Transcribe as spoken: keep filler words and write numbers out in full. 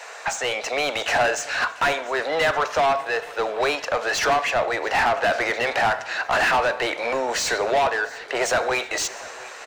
to me, because I would have never thought that the weight of this drop shot weight would have that big of an impact on how that bait moves through the water, because that weight is